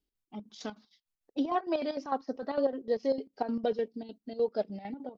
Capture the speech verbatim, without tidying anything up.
अच्छा। यार मेरे हिसाब से पता है अगर जैसे कम बजट में अपने को करना है ना तो